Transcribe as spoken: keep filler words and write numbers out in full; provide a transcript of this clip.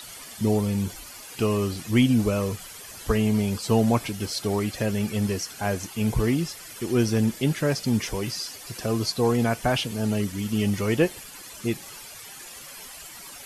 Nolan does really well framing so much of the storytelling in this as inquiries. It was an interesting choice to tell the story in that fashion, and I really enjoyed it. It